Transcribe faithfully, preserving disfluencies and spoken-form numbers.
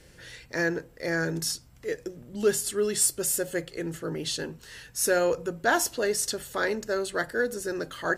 and and it lists really specific information. So the best place to find those records is in the card